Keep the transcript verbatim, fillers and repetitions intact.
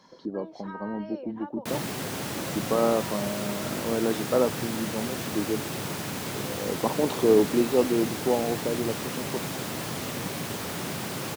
qui va Ouais, prendre vraiment beaucoup, charmer, beaucoup de temps. raconte. C'est pas enfin, ouais, là, j'ai pas la prévu d'emmener, je suis désolé. Heu, par contre, heu, au plaisir de de pouvoir en reparler la prochaine fois.